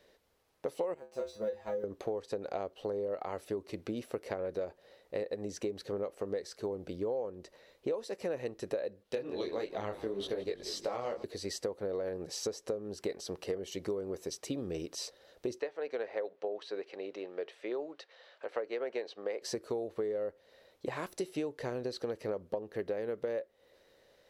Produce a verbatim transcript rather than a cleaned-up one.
Before I touched about how important a player Arfield could be for Canada in, in these games coming up for Mexico and beyond, he also kind of hinted that it didn't look like Arfield was going to get the start because he's still kind of learning the systems, getting some chemistry going with his teammates. But he's definitely going to help bolster the Canadian midfield. And for a game against Mexico where you have to feel Canada's going to kind of bunker down a bit,